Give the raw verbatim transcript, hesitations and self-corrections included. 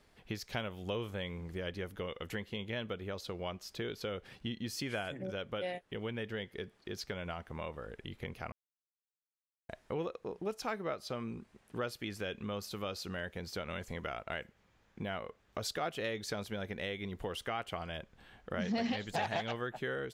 he's kind of loathing the idea of go of drinking again, but he also wants to. So you, you see that that, but yeah. you know, when they drink, it, it's going to knock them over. You can count on. Well, let's talk about some recipes that most of us Americans don't know anything about. All right, now a Scotch egg sounds to me like an egg, and you pour Scotch on it, right? Like maybe it's a hangover cure.